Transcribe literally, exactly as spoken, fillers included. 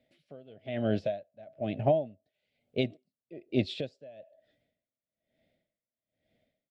further hammers that, that point home. It it's just that